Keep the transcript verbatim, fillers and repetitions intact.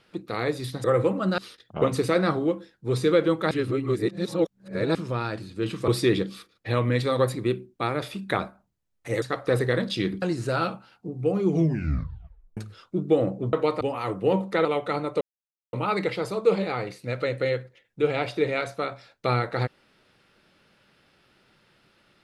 hospitais, isso. Agora vamos mandar. Ah. Quando você sai na rua, você vai ver um carro de Jesus, ele é vários, vejo vários. Ou seja, realmente é um negócio que veio para ficar. É, os capitais é garantido. Analisar o bom e o ruim. O bom, o bota bom, ah, o bom é que o cara lá o carro na tomada gastar só dois reais, né? Para dois reais, três reais para carregar.